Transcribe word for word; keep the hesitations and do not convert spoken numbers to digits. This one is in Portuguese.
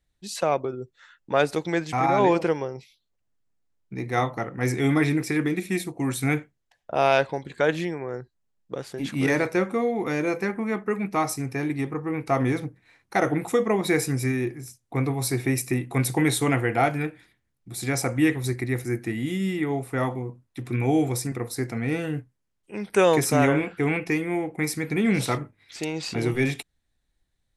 de sábado. Mas tô com medo de Ah, pegar legal. outra, mano. Legal, cara. Mas eu imagino que seja bem difícil o curso, né? Ah, é complicadinho, mano. Bastante E, e era coisa. até o que eu, era até o que eu ia perguntar, assim, até liguei pra perguntar mesmo. Cara, como que foi pra você, assim, você, quando você fez T I, quando você começou, na verdade, né? Você já sabia que você queria fazer T I ou foi algo, tipo, novo, assim, pra você também? Porque, Então, assim, eu cara, não, eu não tenho conhecimento nenhum, sabe? sim, Mas eu sim. vejo que